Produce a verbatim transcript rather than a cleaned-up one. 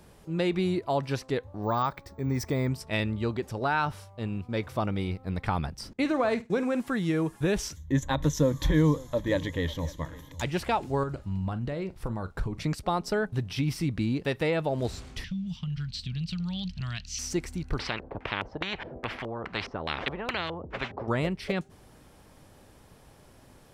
Maybe I'll just get rocked in these games and you'll get to laugh and make fun of me in the comments. Either way, win-win for you. This is episode two of The Educational Smurf. I just got word Monday from our coaching sponsor, the G C B, that they have almost two hundred students enrolled and are at sixty percent capacity before they sell out. If you don't know, the Grand Champ